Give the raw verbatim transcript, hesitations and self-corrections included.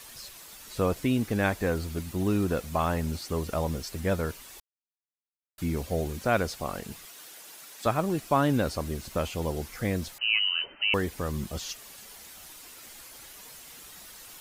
So Athene can act as the glue that binds those elements together, be whole and satisfying. So how do we find that something special that will transform from a